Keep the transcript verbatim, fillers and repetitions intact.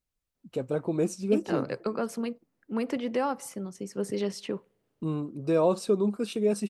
Que é pra comer se Então, divertindo. eu, eu gosto muito, muito de The Office, não sei se você já assistiu. Hum, The Office eu nunca cheguei a assistir.